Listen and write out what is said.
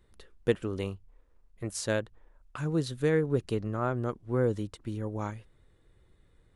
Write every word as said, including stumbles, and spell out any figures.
bitterly, and said, "I was very wicked, and I am not worthy to be your wife."